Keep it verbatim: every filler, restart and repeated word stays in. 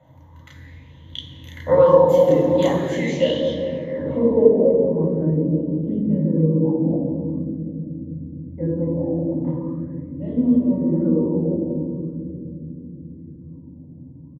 Or was it two? Yeah, two ships. Two ships like on that side, three kangaroos on that side. It was like that. Then you want to go real cool.